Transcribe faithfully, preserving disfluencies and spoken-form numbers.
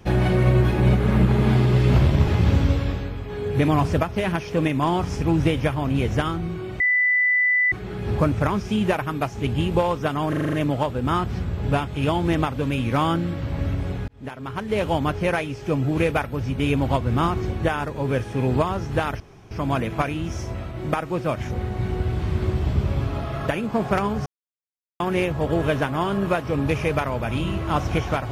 به مناسبت هشتم مارس روز جهانی زن، کنفرانسی در همبستگی با زنان مقاومت و قیام مردم ایران در محل اقامت رئیس جمهور برگزیده مقاومت در اوورسرواز در شمال پاریس برگزار شد. در این کنفرانس حقوق زنان و جنبش برابری از کشورهای